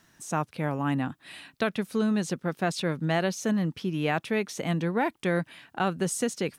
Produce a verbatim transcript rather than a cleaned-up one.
South Carolina. Doctor Flume is a professor of medicine and pediatrics and director of the Cystic